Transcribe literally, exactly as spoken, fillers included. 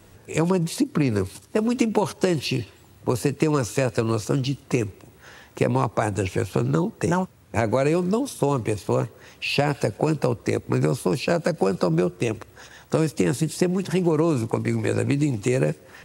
É uma disciplina. É muito importante você ter uma certa noção de tempo, que a maior parte das pessoas não tem. Não. Agora, eu não sou uma pessoa chata quanto ao tempo, mas eu sou chata quanto ao meu tempo. Então, eu tenho assim, de ser muito rigoroso comigo mesmo a vida inteira.